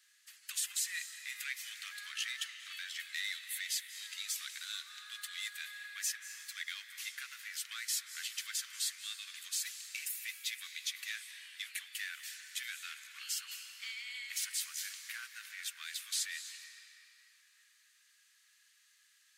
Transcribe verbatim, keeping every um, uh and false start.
Então, se você entrar em contato com a gente através de e-mail, do Facebook, Instagram, do Twitter, vai ser muito legal, porque cada vez mais a gente vai se aproximando do que você efetivamente quer. E o que eu quero, de verdade, no coração, é satisfazer cada vez mais você.